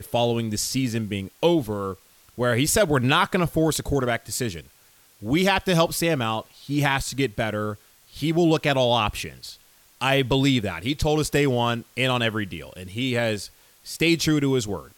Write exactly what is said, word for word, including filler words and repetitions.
following the season being over, where he said we're not going to force a quarterback decision. We have to help Sam out. He has to get better. He will look at all options. I believe that. He told us day one, in on every deal, and he has stayed true to his word.